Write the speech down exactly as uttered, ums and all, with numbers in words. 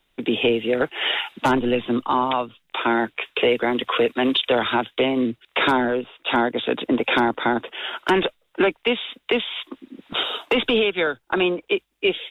behaviour, vandalism of park playground equipment. There have been cars targeted in the car park, and like this, this, this behaviour. I mean, it, if